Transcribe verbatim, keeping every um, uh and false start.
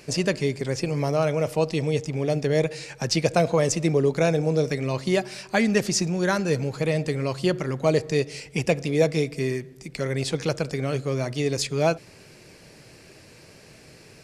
Que, que recién nos mandaban algunas fotos y es muy estimulante ver a chicas tan jovencitas involucradas en el mundo de la tecnología. Hay un déficit muy grande de mujeres en tecnología, para lo cual este, esta actividad que, que, que organizó el clúster tecnológico de aquí de la ciudad